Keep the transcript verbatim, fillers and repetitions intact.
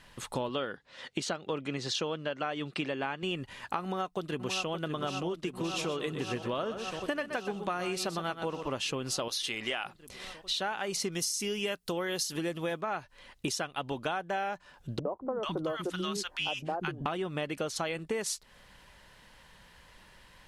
of Color, isang organisasyon na layong kilalanin ang mga kontribusyon ng mga multicultural individual na nagtagumpay sa mga korporasyon sa Australia. Siya ay si Miss Celia Torres Villanueva, isang abogada, Doctor of Philosophy at Biomedical Scientist.